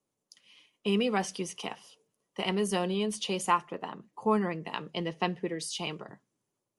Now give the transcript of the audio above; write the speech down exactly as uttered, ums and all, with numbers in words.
Amy rescues Kif. The Amazonians chase after them, cornering them in the Femputer's chamber.